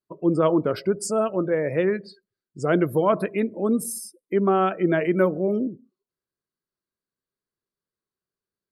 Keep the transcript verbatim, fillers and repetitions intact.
unser Unterstützer und er hält seine Worte in uns immer in Erinnerung.